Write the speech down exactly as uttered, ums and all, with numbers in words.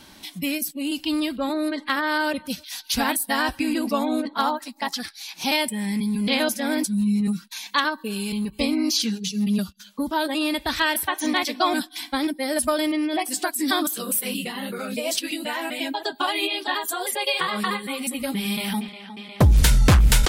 This weekend you're going out. If they try to stop you, you're going off. You got your hair done and your nails done to you. Outfit and your Fendi shoes. You and your RuPaul laying at the hottest spot tonight. You're gonna find the fellas rolling in the Lexus trucks and Hummers. So say you got a girl, yeah, true, you got a man, but the party ain't fly, so let's take it high. Ladies, leave your man home.